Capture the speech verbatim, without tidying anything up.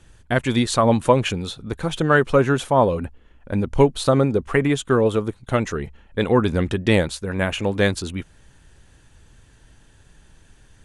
After these solemn functions, the customary pleasures followed, and the Pope summoned the prettiest girls of the country and ordered them to dance their national dances before